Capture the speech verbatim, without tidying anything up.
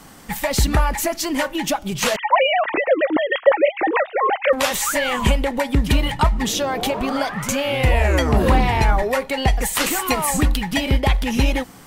Refreshing my attention, help you drop your dress. Ref sound, and the way you get it up, I'm sure I can't be let down. Wow, working like assistants, we can get it, I can hit it.